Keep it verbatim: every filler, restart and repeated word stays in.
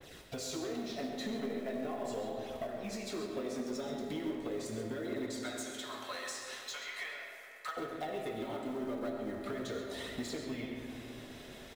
The syringe and tubing and nozzle are easy to replace and designed to be replaced, and they're very inexpensive to replace. So if you can print with anything, you don't have to worry about wrecking your printer. You simply